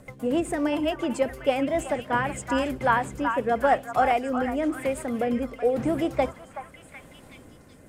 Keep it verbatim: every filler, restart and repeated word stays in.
यही समय है कि जब केंद्र सरकार स्टील, प्लास्टिक, रबर और एल्यूमिनियम से संबंधित औद्योगिक